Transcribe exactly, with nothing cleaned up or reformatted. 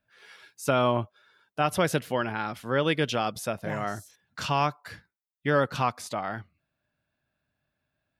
So that's why I said four and a half. Really good job, Seth yes. A R. Cock, you're a cock star.